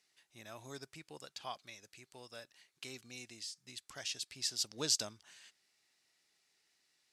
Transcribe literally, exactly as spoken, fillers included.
You know, who are the people that taught me, the people that gave me these these precious pieces of wisdom?